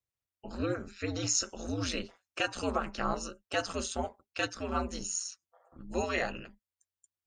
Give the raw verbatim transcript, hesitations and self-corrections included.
Rue Félix Rouget, quatre-vingt-quinze, quatre cent quatre-vingt-dix Vauréal